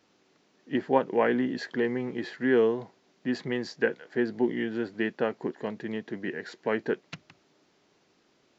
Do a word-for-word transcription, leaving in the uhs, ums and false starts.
if what Wylie is claiming is real this means that Facebook users data could continue to be exploited